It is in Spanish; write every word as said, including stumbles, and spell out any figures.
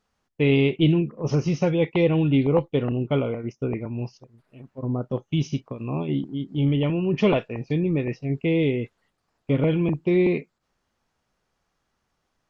Eh, y nun- o sea, sí sabía que era un libro, pero nunca lo había visto, digamos, en, en formato físico, ¿no? Y, y- y me llamó mucho la atención y me decían que, que realmente